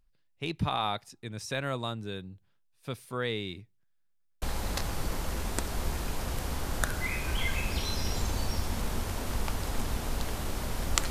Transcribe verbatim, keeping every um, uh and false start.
He parked in the center of London for free.